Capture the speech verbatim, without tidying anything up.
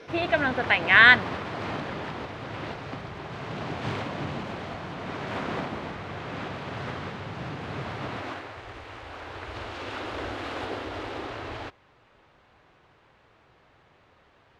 ที่กำลังจะแต่งงาน